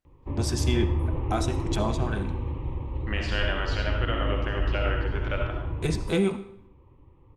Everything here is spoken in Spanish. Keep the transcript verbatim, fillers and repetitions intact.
No sé si has escuchado sobre él. Me suena, me suena, pero no lo tengo claro de qué se trata. Es, es